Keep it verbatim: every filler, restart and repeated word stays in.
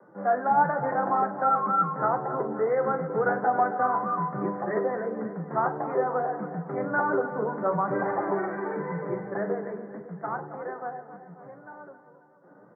தள்ளாட விடமாட்டான் காக்கும் தேவன் உறங்க மாட்டான் இஸ்ரவேலை காக்கிறவர் என்னாலும் தூங்க மாட்டான் இஸ்ரவேலை காக்கிறவர்